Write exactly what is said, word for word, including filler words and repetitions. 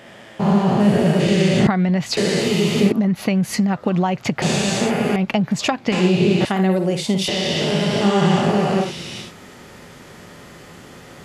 Prime Minister's statement saying Sunak would like to frank and constructive kind of relationship.